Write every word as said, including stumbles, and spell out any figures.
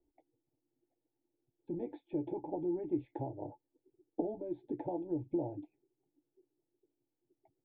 The mixture took on a reddish colour, almost the colour of blood.